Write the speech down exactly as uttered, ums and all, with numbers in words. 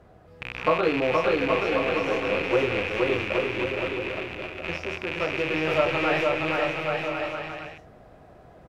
Probably more. Probably more. Wait, wait, wait, wait. This is like giving us a nice, a nice, a nice.